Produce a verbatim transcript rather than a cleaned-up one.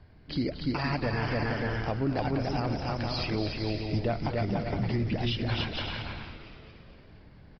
ki adana abun da aka samu aka siyo idan aka yi girbi a shekara